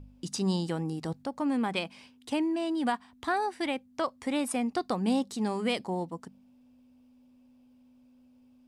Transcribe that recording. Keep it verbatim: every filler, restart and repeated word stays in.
いちにーよんにドットコム まで、件名にはパンフレットプレゼントと明記の上ご応募ください。